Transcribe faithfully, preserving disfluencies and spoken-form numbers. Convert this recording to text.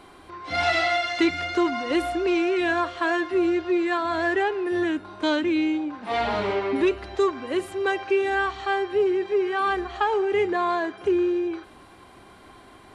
تكتب اسمي يا حبيبي على رمل الطريق، بكتب اسمك يا حبيبي على الحور العتيق.